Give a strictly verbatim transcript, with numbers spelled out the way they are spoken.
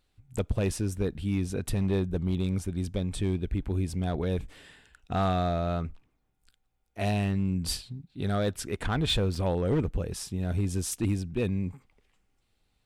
the places that he's attended, the meetings that he's been to, the people he's met with. Uh, and, you know, it's it kind of shows all over the place. You know, he's just, he's been